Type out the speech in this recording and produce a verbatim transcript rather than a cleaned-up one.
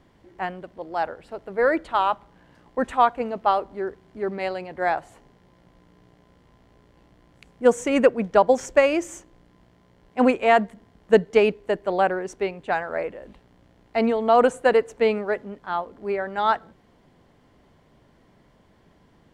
end of the letter. So at the very top, we're talking about your, your mailing address. You'll see that we double space, and we add the date that the letter is being generated. And you'll notice that it's being written out. We are not